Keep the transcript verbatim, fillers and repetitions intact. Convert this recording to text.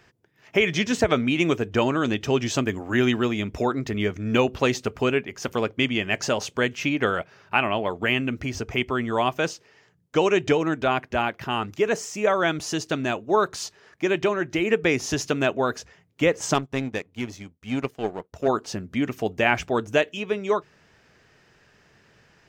Hey, did you just have a meeting with a donor and they told you something really, really important and you have no place to put it except for like maybe an Excel spreadsheet or, a, I don't know, a random piece of paper in your office? Go to donor doc dot com. Get a C R M system that works. Get a donor database system that works. Get something that gives you beautiful reports and beautiful dashboards that even your